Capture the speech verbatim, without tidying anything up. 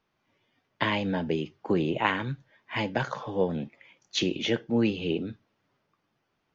Ai mà bị quỷ ám hay bắt hồn chỉ rất nguy hiểm